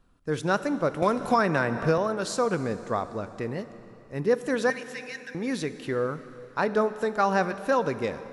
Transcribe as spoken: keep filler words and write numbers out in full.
There's nothing but one quinine pill and a soda mint drop left in it, and if there's anything in the music cure, I don't think I'll have it filled again.